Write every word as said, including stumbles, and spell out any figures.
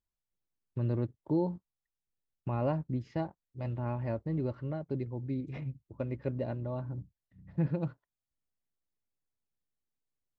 Menurutku malah bisa mental health-nya juga kena tuh di hobi, bukan di kerjaan doang.